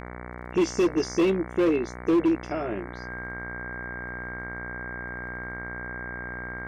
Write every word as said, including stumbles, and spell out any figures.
He said the same phrase thirty times.